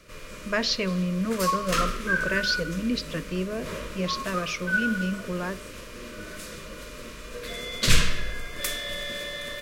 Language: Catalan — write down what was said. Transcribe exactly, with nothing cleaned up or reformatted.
Va ser un innovador de la burocràcia administrativa i estava sovint vinculat